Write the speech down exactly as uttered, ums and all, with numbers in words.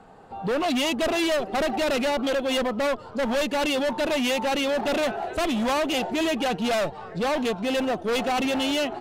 दोनों ये कर रही है, फर्क क्या रह गया आप मेरे को ये बताओ। जब वही कार्य वो कर रहे, ये कार्य वो कर रहे, सब युवाओं के हित के लिए क्या किया है? युवाओं के हित के लिए इनका कोई कार्य नहीं है।